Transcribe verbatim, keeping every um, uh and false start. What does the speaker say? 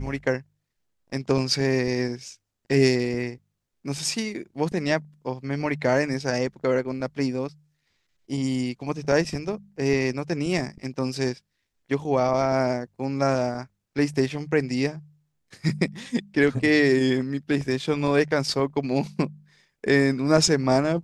memory card. Entonces, eh, no sé si vos tenías o memory card en esa época, ¿verdad? Con una Play dos. Y como te estaba diciendo, eh, no tenía. Entonces, yo jugaba con la PlayStation prendida. Creo que mi PlayStation no descansó como en una semana